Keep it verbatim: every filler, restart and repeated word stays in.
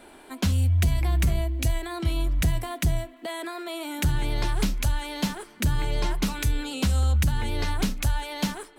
Aquí pégate, ven a mí, pégate, ven a mí. Baila, baila, baila conmigo. Baila, baila,